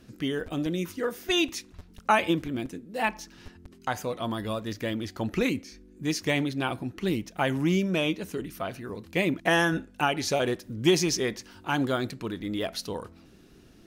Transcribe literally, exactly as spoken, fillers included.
appear underneath your feet. I implemented that. I thought, oh my god, this game is complete. This game is now complete. I remade a thirty-five year old game and I decided this is it. I'm going to put it in the App Store.